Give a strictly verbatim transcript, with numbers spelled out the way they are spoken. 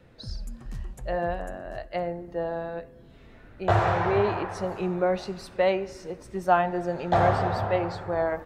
Uh, and uh, in a way it's an immersive space. It's designed as an immersive space where